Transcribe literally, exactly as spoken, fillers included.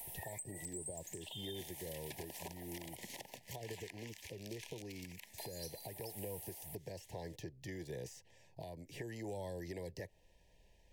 talking to you about this years ago that you kind of at least initially said, I don't know if this is the best time to do this. Um, here you are, you know, a decade